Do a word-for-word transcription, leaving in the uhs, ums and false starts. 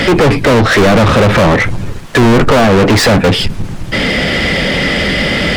Chi bod golchi ar ochr y ffordd, dŵr glaw wedi sefyll.